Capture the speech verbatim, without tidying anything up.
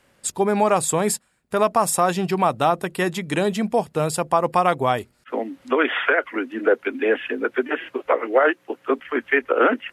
as comemorações pela passagem de uma data que é de grande importância para o Paraguai. São dois séculos de independência. A independência do Paraguai, portanto, foi feita antes